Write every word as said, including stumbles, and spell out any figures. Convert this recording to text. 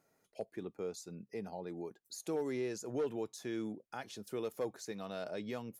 popular person in Hollywood. Story is a World War Two action thriller focusing on a, a young